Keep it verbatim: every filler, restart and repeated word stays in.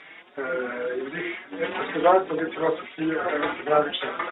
Здесь это государство ведь у вас в России